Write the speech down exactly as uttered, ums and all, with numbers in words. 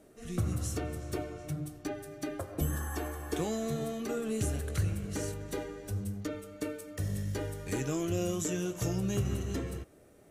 Tombent les actrices et dans leurs yeux chromés